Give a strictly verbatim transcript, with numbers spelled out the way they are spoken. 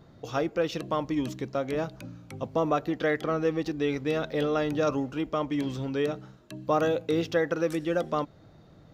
High pressure pump use ਕੀਤਾ ਗਿਆ। ਆਪਾਂ ਬਾਕੀ ਟਰੈਕਟਰਾਂ ਦੇ ਵਿੱਚ ਦੇਖਦੇ ਹਾਂ ਇਨਲਾਈਨ ਜਾਂ ਰੋਟਰੀ ਪੰਪ ਯੂਜ਼ ਹੁੰਦੇ ਆ, ਪਰ ਇਸ ਟਰੈਕਟਰ ਦੇ ਵਿੱਚ ਜਿਹੜਾ ਪੰਪ